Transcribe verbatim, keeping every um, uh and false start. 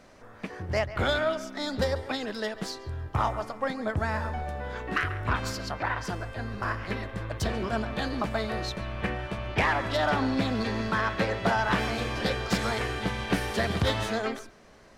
That girls and their painted lips always bring me round. My pulse is rising in my head, a tingling in my veins. Gotta get them in my bed, but I can't take the strain. Temptations